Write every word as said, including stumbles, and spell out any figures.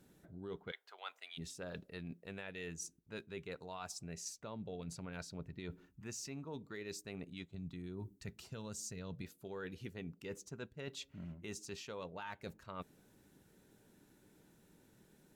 real quick to one thing you said, and, and that is that they get lost and they stumble when someone asks them what they do. The single greatest thing that you can do to kill a sale before it even gets to the pitch mm. is to show a lack of confidence.